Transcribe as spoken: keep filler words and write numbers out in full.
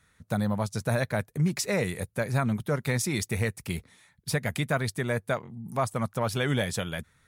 Niin mä vastasin tähän eka, että miksi ei, että sehän on törkeän siisti hetki sekä kitaristille että vastaanottavaiselle yleisölle.